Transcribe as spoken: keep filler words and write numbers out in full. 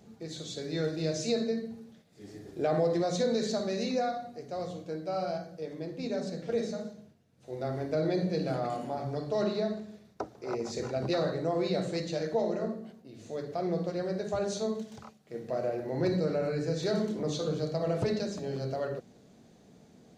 Eso se dio el día siete. La motivación de esa medida estaba sustentada en mentiras expresas, fundamentalmente la más notoria. Eh, se planteaba que no había fecha de cobro y fue tan notoriamente falso que para el momento de la realización no solo ya estaba la fecha, sino ya estaba el